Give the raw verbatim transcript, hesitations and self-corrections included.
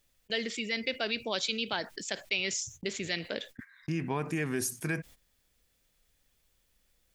Decision पे कभी पहुंच ही नहीं पा सकते हैं इस डिसीजन पर। ये बहुत ही विस्तृत